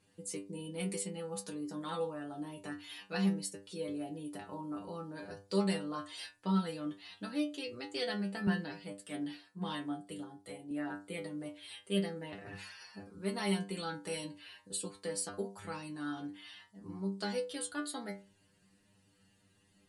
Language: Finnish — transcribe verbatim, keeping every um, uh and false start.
Sit niin entisen Neuvostoliiton alueella näitä vähemmistökieliä, niitä on, on todella paljon. No Heikki, me tiedämme tämän hetken maailman tilanteen ja tiedämme, tiedämme Venäjän tilanteen suhteessa Ukrainaan, mutta Heikki, jos katsomme